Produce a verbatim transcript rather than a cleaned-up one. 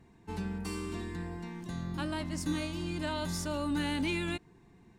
Our life is made of so many